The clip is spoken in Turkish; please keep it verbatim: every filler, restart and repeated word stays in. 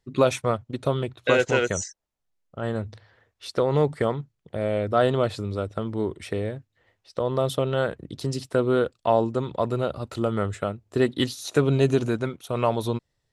Mektuplaşma. Bir ton Evet, mektuplaşma okuyorum. evet. Aynen. İşte onu okuyorum. Ee, daha yeni başladım zaten bu şeye. İşte ondan sonra ikinci kitabı aldım. Adını hatırlamıyorum şu an. Direkt ilk kitabı nedir dedim. Sonra Amazon